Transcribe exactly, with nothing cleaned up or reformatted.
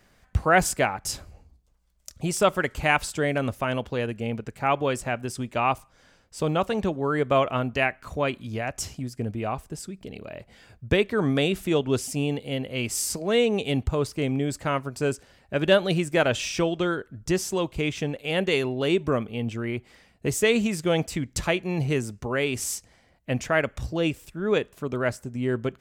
Prescott. He suffered a calf strain on the final play of the game, but the Cowboys have this week off, so nothing to worry about on Dak quite yet. He was going to be off this week anyway. Baker Mayfield was seen in a sling in post-game news conferences. Evidently, he's got a shoulder dislocation and a labrum injury. They say he's going to tighten his brace and try to play through it for the rest of the year, but